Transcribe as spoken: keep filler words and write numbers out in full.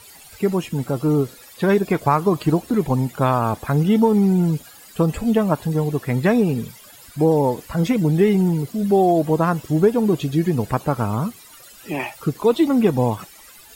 어떻게 보십니까? 그 제가 이렇게 과거 기록들을 보니까 반기문 전 총장 같은 경우도 굉장히 뭐 당시 문재인 후보보다 한 두 배 정도 지지율이 높았다가 예. 그 꺼지는 게 뭐